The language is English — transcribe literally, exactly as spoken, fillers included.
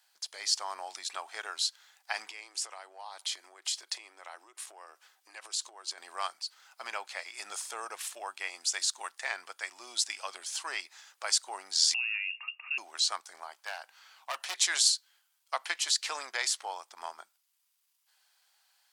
It's based on all these no-hitters and games that I watch in which the team that I root for never scores any runs. I mean, okay, in the third of four games they scored ten, but they lose the other three by scoring zero or something like that. Our pitchers, our pitchers killing baseball at the moment.